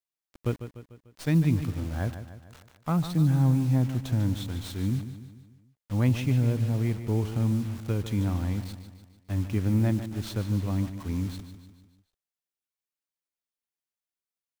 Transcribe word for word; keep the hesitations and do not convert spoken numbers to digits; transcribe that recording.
But sending for the lad, asked him how he had returned so soon, and when she heard how he had brought home thirteen eyes, and given them to the seven blind queens,